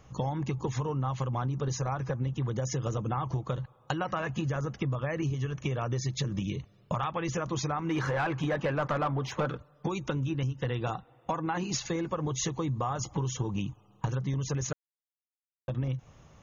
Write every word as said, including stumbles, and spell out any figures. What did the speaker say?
कौम के कुफ्र और नाफरमानी पर इसरार करने की वजह से गजबनाक होकर अल्लाह ताला की इजाजत के बगैर ही हिजरत के इरादे से चल दिए। और आप अलैहिस्सलाम ने यह ख्याल किया कि अल्लाह ताला मुझ पर कोई तंगी नहीं करेगा और ना ही इस फेल पर मुझसे कोई बाज पुरुष होगी। हजरत यूनुस अलैहिस्सलाम ने